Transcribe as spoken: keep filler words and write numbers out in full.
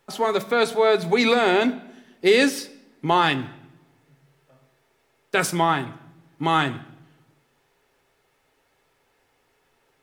That's one of the first words we learn is mine. That's mine. Mine.